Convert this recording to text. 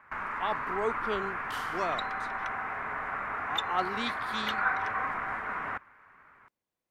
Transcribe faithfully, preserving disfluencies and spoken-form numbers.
our broken world, our, our leaky